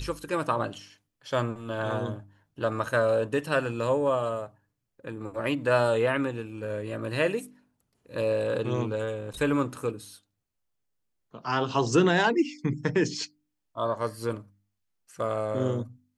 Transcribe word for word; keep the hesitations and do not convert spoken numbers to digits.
شفت كده ما اتعملش عشان اه. آه، لما خ- اديتها اللي هو المعيد ده يعمل ال- يعملها لي. آه، اه. الفيلمنت خلص على حظنا يعني. ماشي. على حظنا. ف اه.